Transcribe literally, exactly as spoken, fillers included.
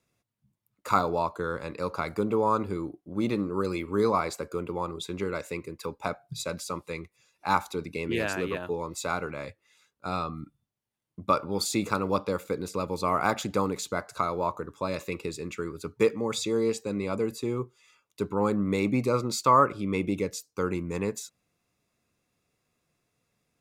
Kyle Walker and Ilkay Gundogan, who we didn't really realize that Gundogan was injured, I think, until Pep said something after the game yeah, against Liverpool yeah. on Saturday. Um, but we'll see kind of what their fitness levels are. I actually don't expect Kyle Walker to play. I think his injury was a bit more serious than the other two. De Bruyne maybe doesn't start. He maybe gets thirty minutes.